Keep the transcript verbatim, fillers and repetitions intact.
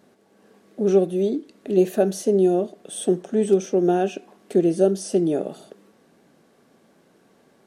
Aujourd'hui, les femmes seniors sont plus au chômage que les hommes seniors.